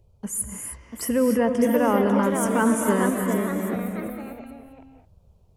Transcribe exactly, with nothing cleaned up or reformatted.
Tror du att Liberalernas chanser att